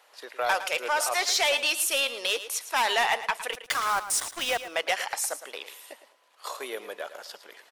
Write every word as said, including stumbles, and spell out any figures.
Okay, Pastor Shady sê net vir hulle in Afrikaans, goeiemiddag asseblief. Goeiemiddag asseblief.